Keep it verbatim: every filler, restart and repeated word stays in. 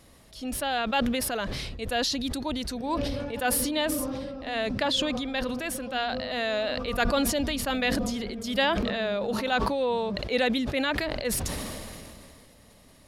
Kintza bat bezala, eta segituko ditugu, eta zinez eh, kasu egin behar dute, zenta, eh, eta kontziente izan behar dira, horrelako eh, erabilpenak ez